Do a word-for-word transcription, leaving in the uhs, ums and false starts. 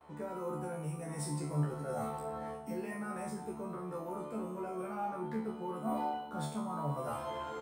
நிற்காத ஒருத்தரை நீங்கள் நேசித்து கொண்டிருக்கிறதா? இல்லைன்னா நேசித்து கொண்டிருந்த ஒருத்தர் உங்களை வேணான்னு விட்டுட்டு போகிறதும் கஷ்டமான ஒன்று தான்.